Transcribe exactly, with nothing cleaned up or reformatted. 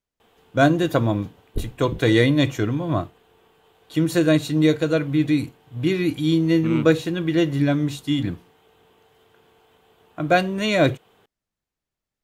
Ben de tamam TikTok'ta yayın açıyorum ama kimseden şimdiye kadar bir, bir iğnenin Hı. başını bile dilenmiş değilim. Ben neyi açıyorum?